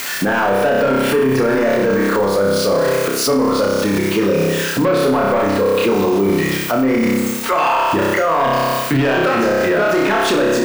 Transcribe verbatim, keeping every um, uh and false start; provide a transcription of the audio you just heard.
Now, if that don't fit into any academic course, I'm sorry, but some of us had to do the killing. Most of my buddies got killed or wounded. I mean, oh, yeah. God. Yeah, that, yeah, yeah. that encapsulates it.